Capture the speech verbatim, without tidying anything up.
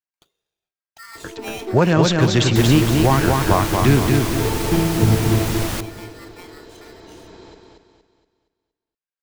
What else could this unique water clock do?